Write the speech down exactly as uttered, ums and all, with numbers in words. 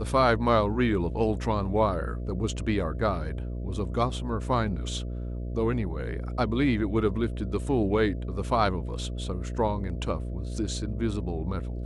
The five-mile reel of Ultron wire that was to be our guide was of gossamer fineness, though anyway, I believe it would have lifted the full weight of the five of us, so strong and tough was this invisible metal.